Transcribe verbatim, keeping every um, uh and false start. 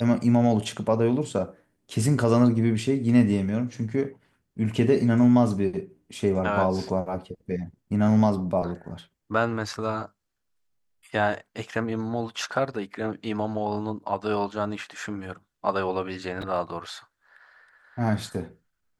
ama İmamoğlu çıkıp aday olursa kesin kazanır gibi bir şey yine diyemiyorum. Çünkü ülkede inanılmaz bir şey var, bağlılık Evet. var A K P'ye. İnanılmaz bir bağlılık var. Ben mesela yani Ekrem İmamoğlu çıkar da Ekrem İmamoğlu'nun aday olacağını hiç düşünmüyorum. Aday olabileceğini daha doğrusu. Ha işte.